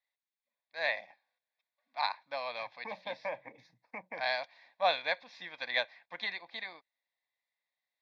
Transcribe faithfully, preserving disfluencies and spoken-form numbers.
É. Ah, não, não, foi difícil. É, mano, não é possível, tá ligado? Porque ele, o que ele.